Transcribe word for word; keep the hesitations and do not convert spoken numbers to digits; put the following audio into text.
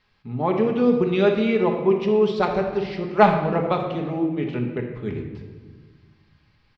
موجودٕ بنیٲدی رقبہٕ چھُ ستھ ہتھ تہٕ شُراہ مربع کلومیٹرن پٮ۪ٹھ پھٔہلِتھ۔